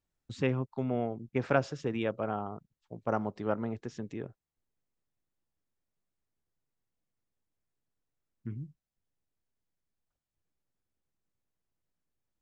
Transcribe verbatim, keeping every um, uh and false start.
consejo, como, ¿qué frase sería para, como para motivarme en este sentido? Ujú.